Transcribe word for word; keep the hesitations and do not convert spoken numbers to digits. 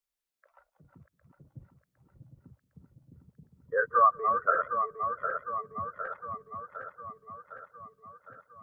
Airdrop incoming.